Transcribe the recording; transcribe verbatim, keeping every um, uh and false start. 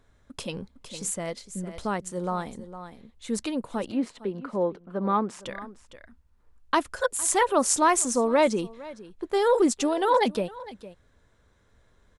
King, she said in reply to the lion. She was getting quite used to being called the monster. I've cut several slices already, but they always join on again.